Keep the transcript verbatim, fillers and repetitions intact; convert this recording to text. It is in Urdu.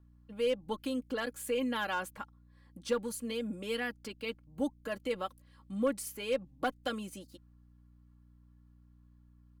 ریلوے بکنگ کلرک سے ناراض تھا جب اس نے میرا ٹکٹ بک کرتے وقت مجھ سے بدتمیزی کی۔